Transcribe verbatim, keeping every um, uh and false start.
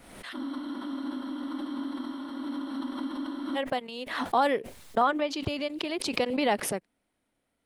पनीर और non vegetarian के लिए चिकन भी रख सकते।